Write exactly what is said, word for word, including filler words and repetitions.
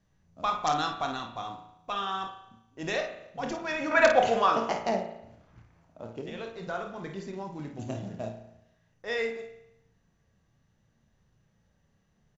Pam panam panam pam pam. Ide? Mas you bere you bere Pokemon. Okay. Ele e dá para que se uma culi Pokemon. Eh